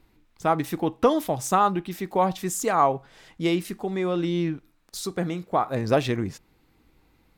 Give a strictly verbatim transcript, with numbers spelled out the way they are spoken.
sabe? Ficou tão forçado que ficou artificial. E aí ficou meio ali Superman quatro. É exagero isso.